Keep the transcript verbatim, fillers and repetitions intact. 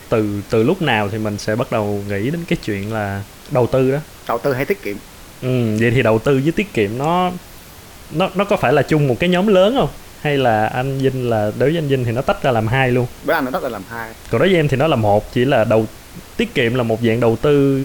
Từ từ lúc nào thì mình sẽ bắt đầu nghĩ đến cái chuyện là đầu tư đó? Đầu tư hay tiết kiệm? Ừ, vậy thì đầu tư với tiết kiệm nó nó nó có phải là chung một cái nhóm lớn không? Hay là anh Vinh là đối với anh Vinh thì nó tách ra làm hai luôn? Với anh nó tách ra làm hai. Còn đối với em thì nó là một, chỉ là đầu tiết kiệm là một dạng đầu tư